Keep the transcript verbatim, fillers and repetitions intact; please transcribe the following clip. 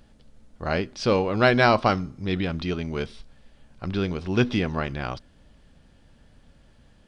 right? So, and right now, if I'm maybe I'm dealing with I'm dealing with lithium right now.